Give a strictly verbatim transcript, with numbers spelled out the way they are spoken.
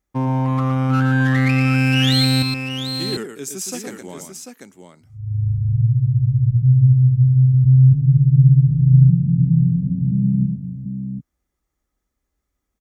Here is the second one. Is the second one.